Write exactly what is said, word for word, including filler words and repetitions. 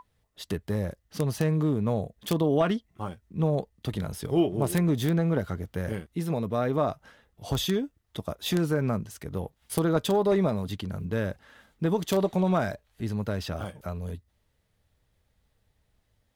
してて、その遷宮のちょうど終わりの時なんですよ、はい、まあ、遷宮じゅうねんぐらいかけて、ええ、出雲の場合は補修とか修繕なんですけど、それがちょうど今の時期なんで、で僕ちょうどこの前出雲大社、はい、あの